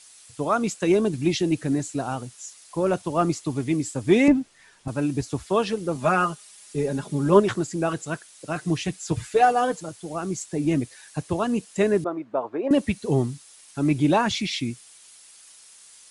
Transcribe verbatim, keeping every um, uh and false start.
התורה מסתיימת בלי שניכנס לארץ. כל התורה מסתובבים מסביב, אבל בסופו של דבר אנחנו לא נכנסים לארץ, רק, רק משה צופה על הארץ והתורה מסתיימת. התורה ניתנת במדבר, והנה פתאום המגילה השישית,